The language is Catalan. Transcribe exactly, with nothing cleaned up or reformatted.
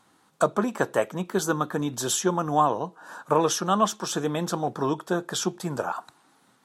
Aplica tècniques de mecanització manual relacionant els procediments amb el producte que s'obtindrà.